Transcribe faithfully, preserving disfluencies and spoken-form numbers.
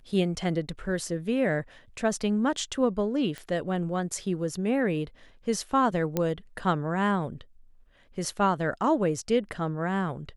He intended to persevere, trusting much to a belief that when once he was married, his father would come round. His father always did come round.